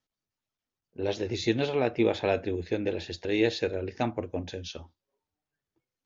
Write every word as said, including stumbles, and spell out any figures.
Las decisiones relativas a la atribución de las estrellas se realizan por consenso.